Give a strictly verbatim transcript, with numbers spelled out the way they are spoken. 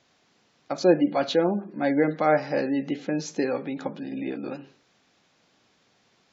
After the departure, my grandpa had a different state of being completely alone.